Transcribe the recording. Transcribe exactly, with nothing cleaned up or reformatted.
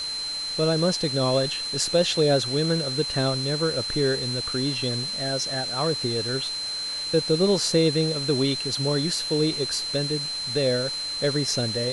But I must acknowledge, especially as women of the town never appear in the Parisienne as at our theaters, that the little saving of the week is more usefully expended there every Sunday